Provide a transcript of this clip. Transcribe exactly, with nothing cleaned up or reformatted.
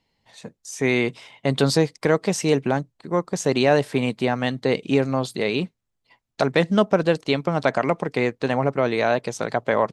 Sí, entonces creo que sí, el plan creo que sería definitivamente irnos de ahí. Tal vez no perder tiempo en atacarlo porque tenemos la probabilidad de que salga peor